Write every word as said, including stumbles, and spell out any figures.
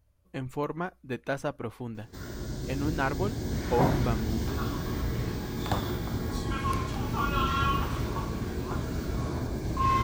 en forma de taza profunda, en un árbol o un bambú.